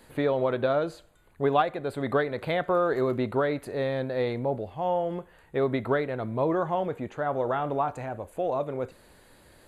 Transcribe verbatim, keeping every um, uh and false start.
feel and what it does. We like it. This would be great in a camper. It would be great in a mobile home. It would be great in a motor home if you travel around a lot to have a full oven with you.